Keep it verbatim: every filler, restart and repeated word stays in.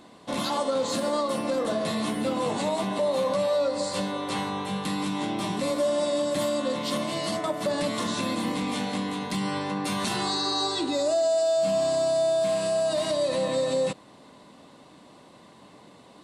Others help, there ain't no hope for us. Living in a dream of fantasy. Oh yeah.